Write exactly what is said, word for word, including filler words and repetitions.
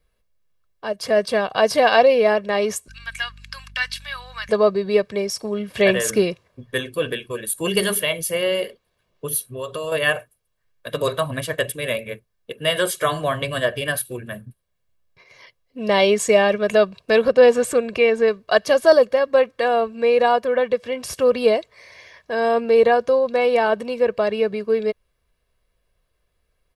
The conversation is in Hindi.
अच्छा अच्छा अच्छा, अरे यार नाइस, मतलब तुम टच में हो मतलब अभी भी अपने स्कूल अरे फ्रेंड्स के। बिल्कुल बिल्कुल, स्कूल के जो फ्रेंड्स है उस वो तो यार, मैं तो बोलता हूँ हमेशा टच में ही रहेंगे। इतने जो स्ट्रांग बॉन्डिंग हो जाती है ना स्कूल में। नाइस यार, मतलब मेरे को तो ऐसे सुन के ऐसे अच्छा सा लगता है, बट मेरा थोड़ा डिफरेंट स्टोरी है। अ, मेरा तो मैं याद नहीं कर पा रही अभी कोई